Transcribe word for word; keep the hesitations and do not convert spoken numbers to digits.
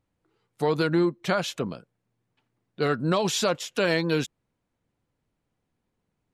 for the New Testament. There's no such thing as